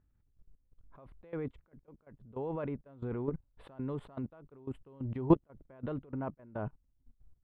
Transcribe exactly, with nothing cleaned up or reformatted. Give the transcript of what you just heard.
ਹਫ਼ਤੇ ਵਿੱਚ ਘੱਟੋ ਘੱਟ ਦੋ ਵਾਰੀ ਤਾਂ ਜ਼ਰੂਰ ਸਾਨੂੰ ਸਾਂਤਾ ਕਰੂਜ਼ ਤੋਂ ਜੂਹੂ ਤੱਕ ਪੈਦਲ ਤੁਰਨਾ ਪੈਂਦਾ।